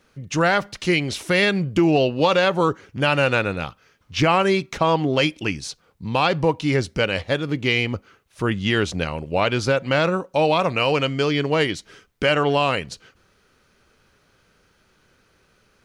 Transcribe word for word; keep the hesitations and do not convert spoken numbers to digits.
DraftKings, FanDuel, whatever. No, no, no, no, no. Johnny-come-latelys. MyBookie has been ahead of the game for years now. And why does that matter? Oh, I don't know, in a million ways. Better lines,